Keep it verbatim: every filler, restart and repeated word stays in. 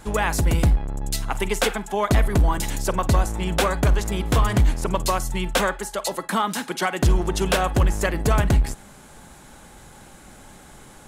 You ask me, I think it's different for everyone. Some of us need work, others need fun. Some of us need purpose to overcome. But try to do what you love when it's said and done.